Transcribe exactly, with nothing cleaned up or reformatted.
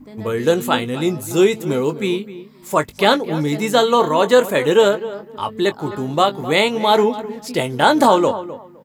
Wimbledon फायनलींत जैत मेळोवपी फटक्यान उमेदी जाल्लो रॉजर फेडरर आपल्या कुटुंबाक वेंग मारूंक स्टँडांत धांवलो.